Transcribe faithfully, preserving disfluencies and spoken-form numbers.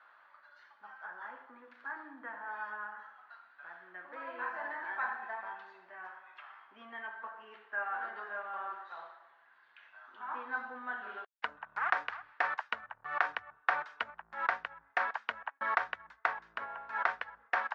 Looks like may panda. Panda babe. Nasaan na si panda? Panda. Hindi na nagpakita. Hindi na bumalik.